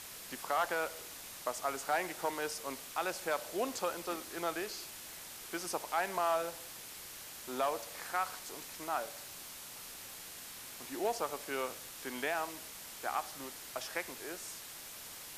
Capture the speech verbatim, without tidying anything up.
die Frage, was alles reingekommen ist, und alles fährt runter innerlich, bis es auf einmal laut kracht und knallt. Und die Ursache für den Lärm, der absolut erschreckend ist,